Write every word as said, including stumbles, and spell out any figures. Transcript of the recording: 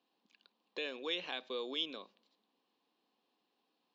Then we have a winner.